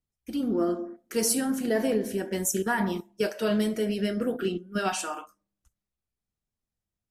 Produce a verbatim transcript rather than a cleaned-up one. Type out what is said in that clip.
Greenwald creció en Filadelfia, Pensilvania y actualmente vive en Brooklyn, Nueva York.